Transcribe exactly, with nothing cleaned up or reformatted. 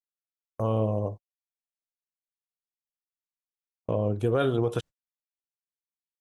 اه اه، الجبال المتش...